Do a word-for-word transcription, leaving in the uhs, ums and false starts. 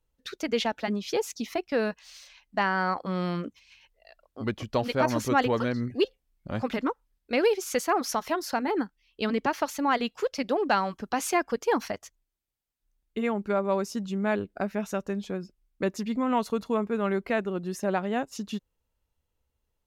tout est déjà planifié, ce qui fait que ben, on, Mais tu t'enfermes un peu toi-même. Oui, ouais. Complètement. Mais oui, c'est ça, on s'enferme soi-même et on n'est pas forcément à l'écoute et donc ben, on peut passer à côté en fait. Et on peut avoir aussi du mal à faire certaines choses. Bah, typiquement, là, on se retrouve un peu dans le cadre du salariat. Si tu